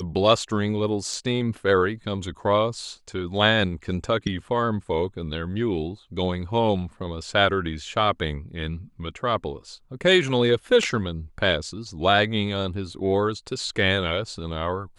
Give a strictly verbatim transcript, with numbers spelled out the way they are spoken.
The blustering little steam ferry comes across to land Kentucky farm folk and their mules going home from a Saturday's shopping in Metropolis. Occasionally a fisherman passes, lagging on his oars to scan us and our